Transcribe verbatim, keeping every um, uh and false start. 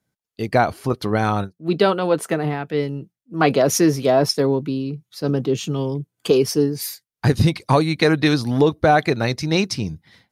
it got flipped around. We don't know what's going to happen. My guess is, yes, there will be some additional cases. I think all you got to do is look back at nineteen eighteen.